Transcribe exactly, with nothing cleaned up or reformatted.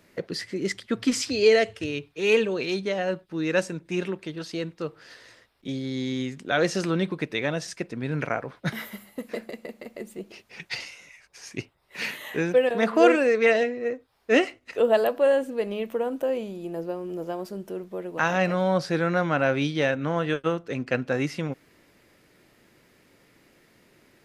Pues es que yo quisiera que él o ella pudiera sentir lo que yo siento. Y a veces lo único que te ganas es que te miren raro. Sí. Sí. Pero mejor, voy, mira, ¿eh? Ojalá puedas venir pronto y nos vamos, nos damos un tour por Oaxaca. Ay, no, sería una maravilla. No, yo encantadísimo.